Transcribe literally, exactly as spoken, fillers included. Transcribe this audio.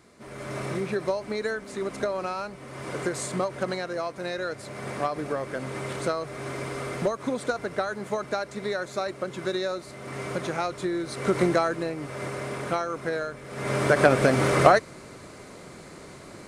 Use your voltmeter, see what's going on. If there's smoke coming out of the alternator, it's probably broken. So, more cool stuff at garden fork dot T V, our site. Bunch of videos, bunch of how-tos, cooking, gardening, car repair, that kind of thing. All right.